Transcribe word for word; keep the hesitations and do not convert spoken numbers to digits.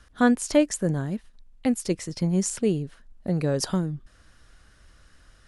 Hans takes the knife and sticks it in his sleeve and goes home.